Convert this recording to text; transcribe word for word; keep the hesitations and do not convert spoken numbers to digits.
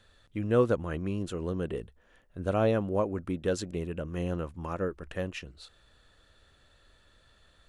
You know that my means are limited, and that I am what would be designated a man of moderate pretensions.